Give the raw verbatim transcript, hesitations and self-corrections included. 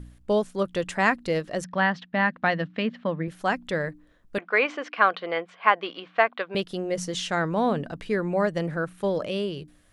Both looked attractive as glassed back by the faithful reflector, but Grace's countenance had the effect of making Missus Charmon appear more than her full age.